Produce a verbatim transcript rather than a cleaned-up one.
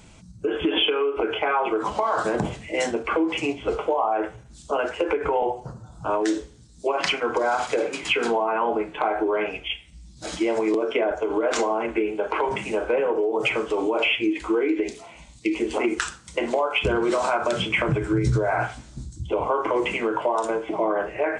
This just shows the cow's requirements and the protein supplied on a typical uh, western Nebraska, eastern Wyoming type range. Again, we look at the red line being the protein available in terms of what she's grazing. You can see in March there we don't have much in terms of green grass. So her protein requirements are in